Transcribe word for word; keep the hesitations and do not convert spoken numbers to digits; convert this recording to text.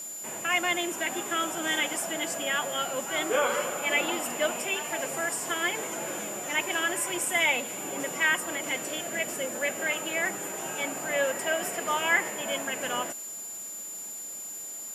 Hi, my name's Becky Conzelman. I just finished the Outlaw Open, and I used goat tape for the first time. And I can honestly say, in the past when I've had tape rips, they've ripped right here, and through toes to bar, they didn't rip at all.